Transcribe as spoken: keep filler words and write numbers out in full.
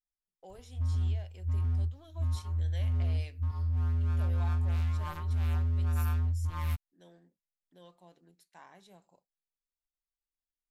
Hoje em dia eu tenho toda uma rotina, né? É, então eu acordo, geralmente eu acordo bem cedo, assim. Não, não acordo muito tarde, eu acordo.